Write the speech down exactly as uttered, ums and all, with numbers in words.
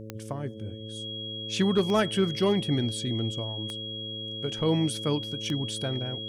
five days. She would have liked to have joined him in the Seaman's Arms, but Holmes felt that she would stand out.